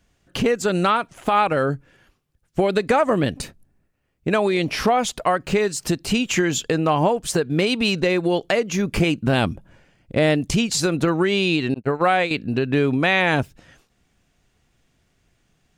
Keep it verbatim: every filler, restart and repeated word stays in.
Kids are not fodder for the government. You know, we entrust our kids to teachers in the hopes that maybe they will educate them and teach them to read and to write and to do math.